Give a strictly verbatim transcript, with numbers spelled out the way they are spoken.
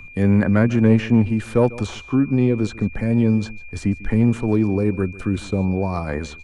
In imagination, he felt the scrutiny of his companions as he painfully labored through some lies.